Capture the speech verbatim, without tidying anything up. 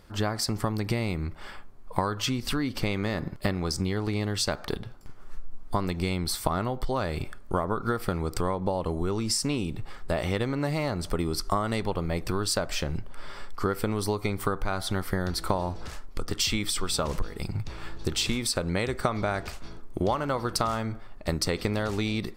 Jackson from the game, R G three came in and was nearly intercepted. On the game's final play, Robert Griffin would throw a ball to Willie Snead that hit him in the hands, but he was unable to make the reception. Griffin was looking for a pass interference call, but the Chiefs were celebrating. The Chiefs had made a comeback, won in overtime, and taken their lead